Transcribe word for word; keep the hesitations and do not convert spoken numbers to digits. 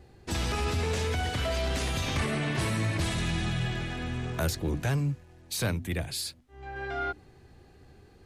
Escoltant, sentiràs.